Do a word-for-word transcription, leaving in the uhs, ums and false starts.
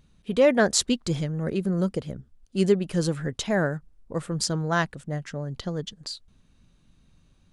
He dared not speak to him nor even look at him, either because of her terror or from some lack of natural intelligence.